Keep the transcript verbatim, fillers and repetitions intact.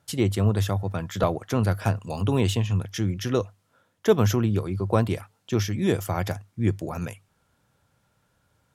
系列节目的小伙伴知道我正在看王东岳先生的《知鱼之乐》，这本书里有一个观点啊，就是越发展越不完美。